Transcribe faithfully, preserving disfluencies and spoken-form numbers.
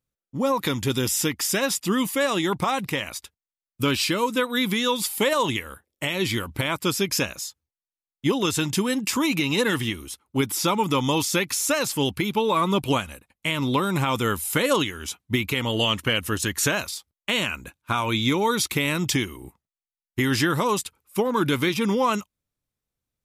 Welcome to the Success Through Failure podcast, the show that reveals failure as your path to success. You'll listen to intriguing interviews with some of the most successful people on the planet and learn how their failures became a launchpad for success and how yours can too. Here's your host, former Division One